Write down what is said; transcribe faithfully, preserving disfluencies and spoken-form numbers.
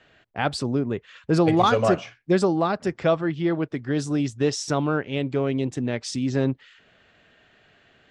Absolutely. There's a Thank lot so to there's a lot to cover here with the Grizzlies this summer and going into next season.